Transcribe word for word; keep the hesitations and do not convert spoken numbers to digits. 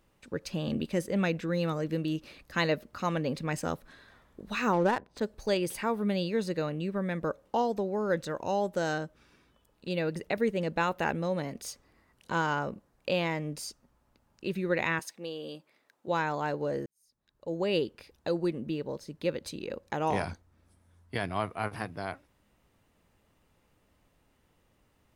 retain, because in my dream I'll even be kind of commenting to myself, wow, that took place however many years ago, and you remember all the words or all the, you know, everything about that moment. Uh, and if you were to ask me while I was awake, I wouldn't be able to give it to you at all. Yeah. Yeah, no, I've, I've had that.